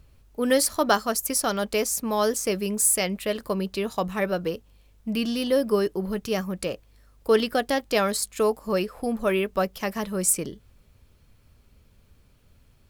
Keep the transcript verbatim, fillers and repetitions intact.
ঊনৈছ শ বাষষ্ঠি চনতে স্মল ছেভিংছ চেণ্ট্ৰেল কমিটিৰ সভাৰ বাবে দিল্লীলৈ গৈ উভতি আহোঁতে কলিকতাত তেওঁৰ ষ্ট্ৰোক হৈ সোঁ ভৰিৰ পক্ষাঘাত হৈছিল।